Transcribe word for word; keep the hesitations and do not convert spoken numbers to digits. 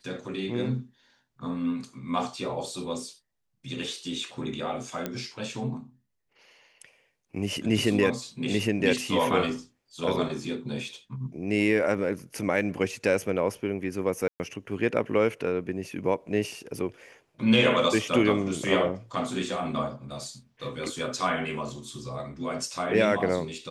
der Kollege. Mhm. Ähm, macht ihr auch sowas wie richtig kollegiale Fallbesprechungen? Nicht, Gibt nicht es in der, sowas? nicht in Nicht, der nicht so Tiefe. organis so Also, organisiert nicht. Mhm. nee, also also zum einen bräuchte ich da erstmal eine Ausbildung, wie sowas sag ich mal, strukturiert abläuft. Da bin ich überhaupt nicht. Also Nee, aber das, durch da, da bist Studium, du ja, äh, kannst du dich ja anleiten lassen. Da wärst du ja Teilnehmer sozusagen. Du als ja, Teilnehmer, also genau. nicht